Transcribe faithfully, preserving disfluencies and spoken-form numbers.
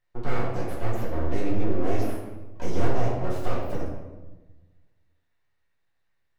About the friends that were leading me to life, a young act were fought for the